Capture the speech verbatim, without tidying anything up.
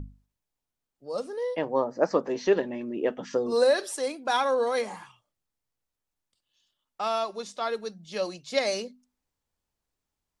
Wasn't it? It was. That's what they should have named the episode. Lip Sync Battle Royale. Uh, which started with Joey J